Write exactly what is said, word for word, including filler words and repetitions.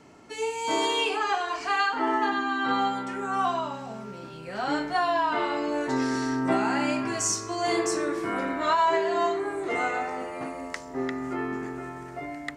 Be a hound, draw me about like a splinter from my own life.